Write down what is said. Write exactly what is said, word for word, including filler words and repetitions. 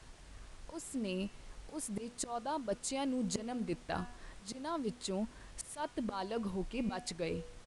ਉਸ ਨੇ ਉਸ ਦੇ ਚੌਦਾਂ ਬੱਚਿਆਂ ਨੂੰ ਜਨਮ ਦਿੱਤਾ, ਜਿਨ੍ਹਾਂ ਵਿੱਚੋਂ ਸੱਤ ਬਾਲਗ ਹੋ ਕੇ ਬਚ ਗਏ।